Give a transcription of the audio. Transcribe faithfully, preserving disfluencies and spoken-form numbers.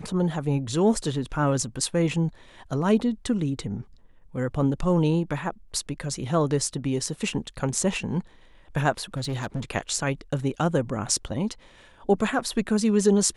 gentleman, having exhausted his powers of persuasion, alighted to lead him, whereupon the pony, perhaps because he held this to be a sufficient concession, perhaps because he happened to catch sight of the other brass plate, or perhaps because he was in a